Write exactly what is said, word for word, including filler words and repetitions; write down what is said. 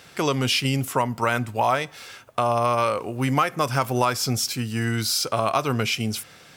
A machine from brand Y, uh, we might not have a license to use uh, other machines.